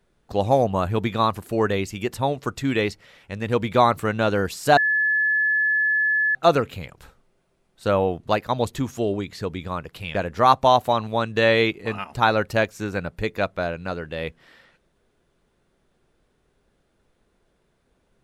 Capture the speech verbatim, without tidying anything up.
Oklahoma. He'll be gone for four days. He gets home for two days, and then he'll be gone for another seven other camp. So, like, almost two full weeks he'll be gone to camp. Got a drop-off on one day in wow. Tyler, Texas, and a pickup at another day.